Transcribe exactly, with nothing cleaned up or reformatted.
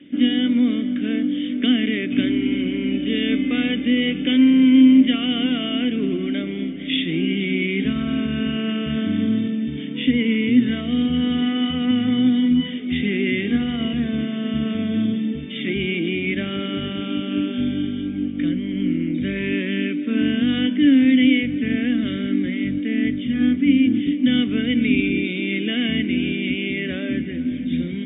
मुख कर कंज पद कंजारुणम श्री राम श्री राम श्री राम श्री राम कंदर्प गणित अमित छवि नवनी